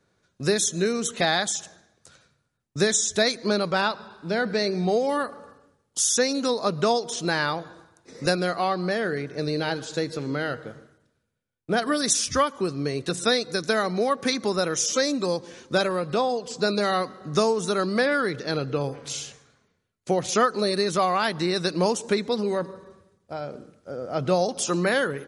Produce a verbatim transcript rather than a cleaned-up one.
this newscast, this statement about there being more single adults now than there are married in the United States of America. And that really struck with me, to think that there are more people that are single, that are adults, than there are those that are married and adults. For certainly it is our idea that most people who are uh, adults are married.